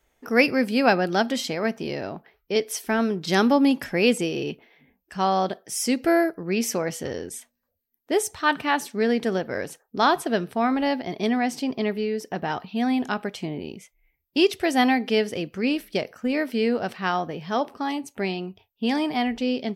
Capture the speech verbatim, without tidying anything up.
Great review I would love to share with you. It's from Jumble Me Crazy called Super Resources. This podcast really delivers lots of informative and interesting interviews about healing opportunities. Each presenter gives a brief yet clear view of how they help clients bring healing energy and